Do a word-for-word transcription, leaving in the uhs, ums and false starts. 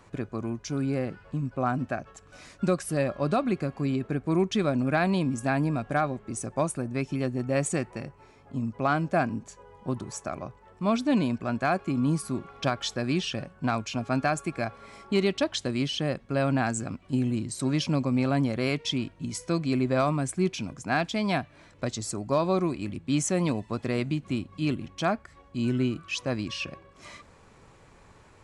preporučuje implantat. Dok se od oblika koji je preporučivan u ranijim izdanjima pravopisa posle dve hiljade desete implantant odustalo. Moždani implantati nisu čak šta više naučna fantastika, jer je čak šta više pleonazam ili suvišno gomilanje reči istog ili veoma sličnog značenja, pa će se u govoru ili pisanju upotrebiti ili čak ili šta više.